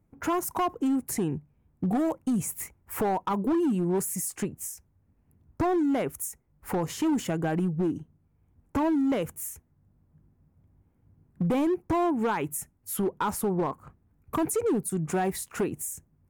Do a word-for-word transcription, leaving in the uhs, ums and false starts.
Transcorp Hilton, go east for Aguiyi-Ironsi Street, turn left for Shehu Shagari Way, turn left, then turn right to Aso Rock. Continue to drive straight.